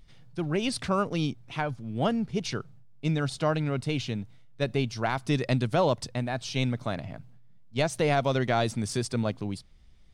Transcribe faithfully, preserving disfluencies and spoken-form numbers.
The Rays currently have one pitcher in their starting rotation that they drafted and developed, and that's Shane McClanahan. Yes, they have other guys in the system like Luis